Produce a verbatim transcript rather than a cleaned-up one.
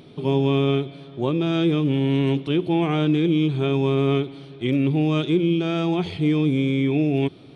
غوى وما ينطق عن الهوى إن هو إلا وحي يوحى